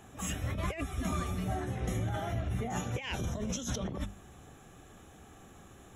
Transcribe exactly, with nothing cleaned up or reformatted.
Yeah. Yeah. I'm just done.